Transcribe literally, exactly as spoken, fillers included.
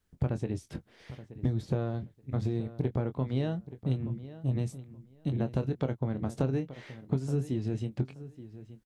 para hacer esto. Me gusta, no sé, preparo comida en, en, es- en la tarde para comer más tarde, cosas así. O sea, siento que